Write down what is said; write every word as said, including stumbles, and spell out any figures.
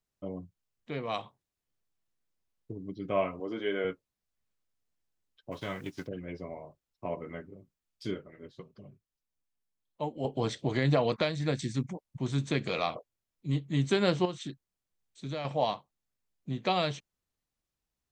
嗯，对吧？我不知道欸，我是觉得好像一直都没什么好的那个制衡的手段。哦，我我我跟你讲，我担心的其实不不是这个啦。你你真的说实实在话，你当然